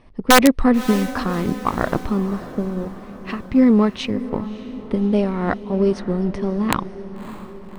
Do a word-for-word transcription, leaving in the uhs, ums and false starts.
The greater part of mankind are, upon the whole, happier and more cheerful than they are always willing to allow.